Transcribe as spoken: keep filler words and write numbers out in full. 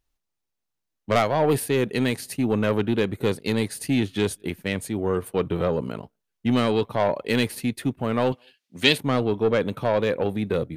But I've always said N X T will never do that because N X T is just a fancy word for developmental. You might as well call N X T two point oh. Vince might as well go back and call that O V W.